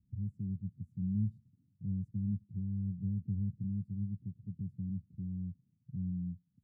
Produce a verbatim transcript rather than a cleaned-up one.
Pässe gibt es nicht. Äh, es war nicht klar, wer gehört genau zur Risikogruppe. Es war nicht klar, ähm,